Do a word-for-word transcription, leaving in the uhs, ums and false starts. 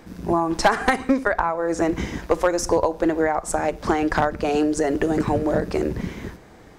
long time for hours, and before the school opened we were outside playing card games and doing homework, and